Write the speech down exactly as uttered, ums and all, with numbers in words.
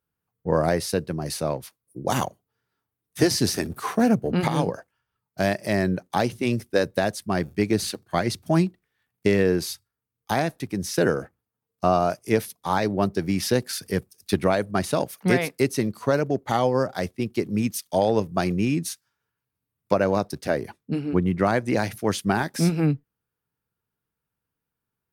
where I said to myself, wow, this is incredible mm-hmm. power. Uh, and I think that that's my biggest surprise point is I have to consider uh, if I want the V six if to drive myself. Right. It's, it's incredible power. I think it meets all of my needs. But I will have to tell you, mm-hmm. when you drive the iForce Max, mm-hmm.